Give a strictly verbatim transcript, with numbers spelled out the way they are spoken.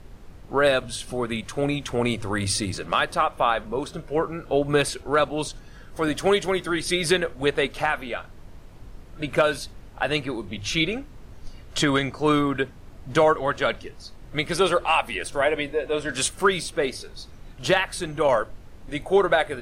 Rebs for the twenty twenty-three season. My top five most important Ole Miss Rebels for the twenty twenty-three season, with a caveat, because I think it would be cheating to include Dart or Judkins. I mean, because those are obvious, right? I mean, th- those are just free spaces. Jackson Dart, the quarterback of the